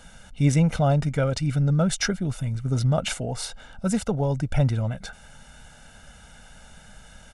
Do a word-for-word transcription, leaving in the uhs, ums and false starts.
He is inclined to go at even the most trivial things with as much force as if the world depended on it.